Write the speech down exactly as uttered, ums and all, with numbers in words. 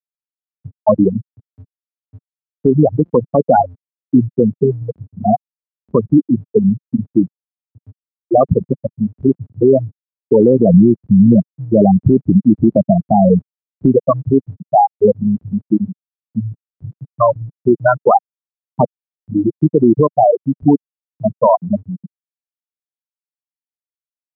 ออเดียนคืออยากให้คนเข้าใจอินเทนชั่นและคนที่อินเทนจริงๆแล้วผมจะพูดถึงเรื่องตัวเลขเหล่านี้ทีเนี่ยเวลาพูดถึงอีพีต่อไปที่จะต้องพูดถึงจากตัวนี้จริงๆต้องพูดมากกว่าหรือทฤษฎีทั่วไปที่พูดมาก่อนนะครับ